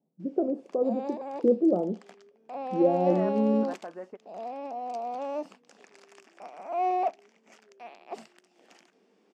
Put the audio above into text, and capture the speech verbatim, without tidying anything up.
Justamente por causa desse tempo lá, né? E aí... É, você vai fazer aquele...